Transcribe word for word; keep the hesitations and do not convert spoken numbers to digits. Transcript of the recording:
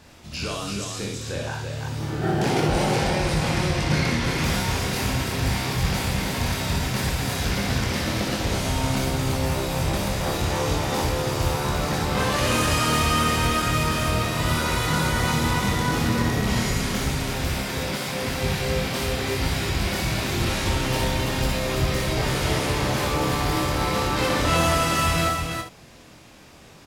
John Sinclair.